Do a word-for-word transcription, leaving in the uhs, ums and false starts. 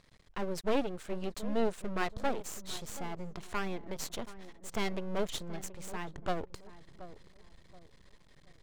"I was waiting for you to move from my place," she said in defiant mischief, standing motionless beside the boat.